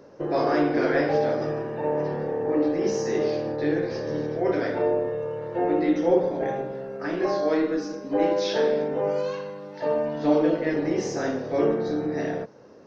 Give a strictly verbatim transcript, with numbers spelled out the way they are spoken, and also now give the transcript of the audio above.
war ein Gerechter und ließ sich durch die Vordringung und die Drohungen eines Räubers nicht schrecken, sondern er ließ sein Volk zum Herrn.